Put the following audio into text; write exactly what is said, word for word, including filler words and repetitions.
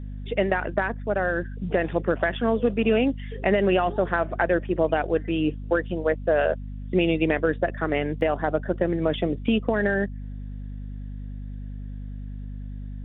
And that that's what our dental professionals would be doing. And then we also have other people that would be working with the community members that come in. They'll have a Cook 'em and Mush 'em tea corner.